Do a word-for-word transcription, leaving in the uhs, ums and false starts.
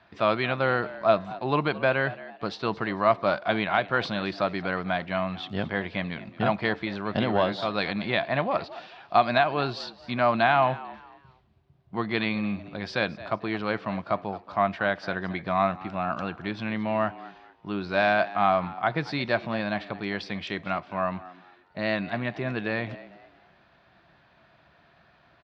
I thought it'd be another uh, a little bit better, but still pretty rough. But I mean, I personally at least thought it'd be better with Mac Jones yep. compared to Cam Newton. Yep. I don't care if he's a rookie. And it was. I was like, and, yeah, and it was. Um, and that was, you know, now we're getting, like I said, a couple years away from a couple contracts that are going to be gone and people aren't really producing anymore. Lose that. Um, I could see definitely in the next couple of years things shaping up for him. And I mean, at the end of the day,